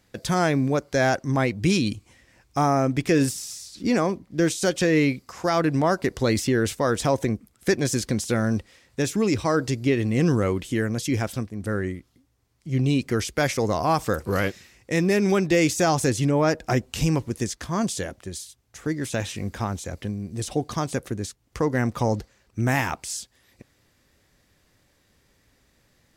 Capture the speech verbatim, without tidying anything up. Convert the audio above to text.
at time what that might be, uh, because, you know, there's such a crowded marketplace here as far as health and fitness is concerned. That's really hard to get an inroad here unless you have something very unique or special to offer. Right. And then one day Sal says, you know what? I came up with this concept, this trigger session concept, and this whole concept for this program called MAPS.